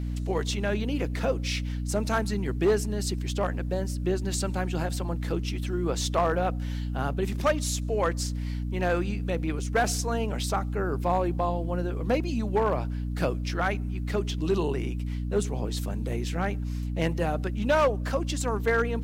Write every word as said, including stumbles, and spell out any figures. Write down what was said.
sports. You know, you need a coach. Sometimes in your business, if you're starting a business, sometimes you'll have someone coach you through a startup. Uh, but if you played sports, you know, you, maybe it was wrestling or soccer or volleyball, one of the, or maybe you were a coach, right? You coached Little League. Those were always fun days, right? And uh, but you know, coaches are very important.